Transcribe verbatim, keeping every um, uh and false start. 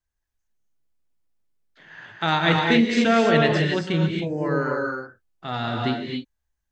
Uh, I think so, and it's looking for uh, the